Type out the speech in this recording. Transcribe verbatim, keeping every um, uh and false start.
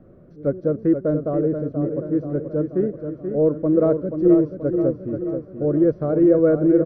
structure थी, पैंतालीस इसमें पक्की स्ट्रक्चर थी और पंद्रह कच्ची स्ट्रक्चर थी और ये सारी अवैध